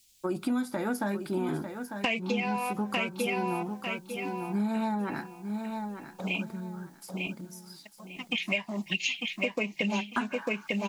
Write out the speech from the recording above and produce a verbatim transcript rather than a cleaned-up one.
行きましたよ、最近。最近は、すごく暑いの。最近は、ねえ、ねえ、どこでも暑いですし。ね、本当に。結構行ってます。結構行ってま